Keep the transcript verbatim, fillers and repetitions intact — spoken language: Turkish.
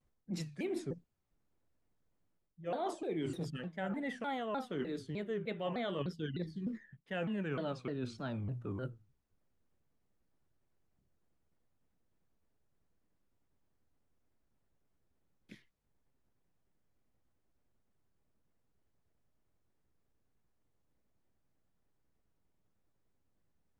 Ciddi misin? Yalan söylüyorsun sen. Kendine şu an yalan söylüyorsun. Ya da bana yalan söylüyorsun. Kendine de yalan söylüyorsun aynı noktada.